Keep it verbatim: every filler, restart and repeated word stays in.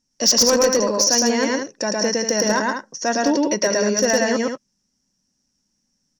Eskubateko zainean kateterra sartu eta bihotzetaraino